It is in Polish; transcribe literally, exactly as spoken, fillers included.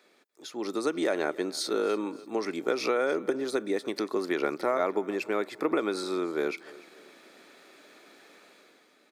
służy do zabijania, więc e, możliwe, że będziesz zabijać nie tylko zwierzęta, albo będziesz miał jakieś problemy z, wiesz,